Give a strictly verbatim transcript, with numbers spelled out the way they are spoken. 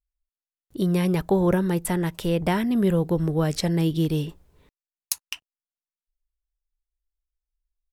Inyanya kũhũra maita na kenda nĩ mĩrongo mũgwanja na igĩrĩ.